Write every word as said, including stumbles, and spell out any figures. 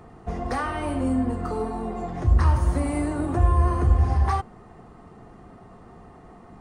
Lying in the cold.